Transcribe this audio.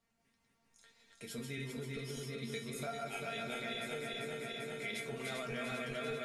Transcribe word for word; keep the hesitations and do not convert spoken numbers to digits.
que son directos y te cruzas, que es como una barrera.